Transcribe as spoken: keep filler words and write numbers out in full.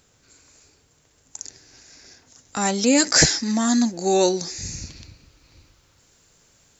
олег монгол